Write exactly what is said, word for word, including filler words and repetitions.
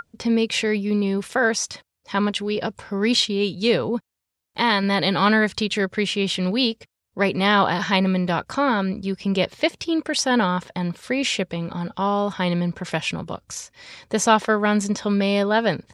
to make sure you knew first how much we appreciate you, and that in honor of Teacher Appreciation Week, right now at Heinemann dot com, you can get fifteen percent off and free shipping on all Heinemann professional books. This offer runs until May eleventh,